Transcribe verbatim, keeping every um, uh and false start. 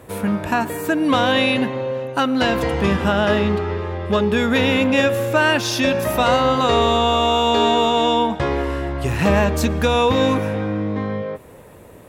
Different path than mine, I'm left behind, wondering if I should follow. You had to go,